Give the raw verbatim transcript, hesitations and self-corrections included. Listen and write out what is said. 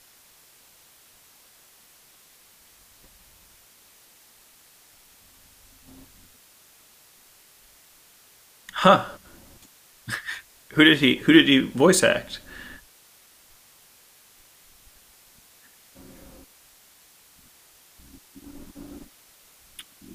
Huh. Who did he who did he voice act?